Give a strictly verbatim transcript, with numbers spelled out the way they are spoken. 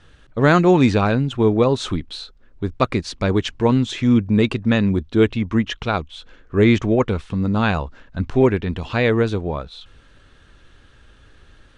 Around all these islands were well sweeps, with buckets by which bronze-hued naked men with dirty breech-clouts raised water from the Nile and poured it into higher reservoirs.